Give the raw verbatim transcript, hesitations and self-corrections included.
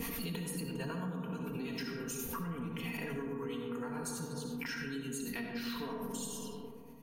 It is endowed with nature's spring, evergreen grasses, trees, and shrubs.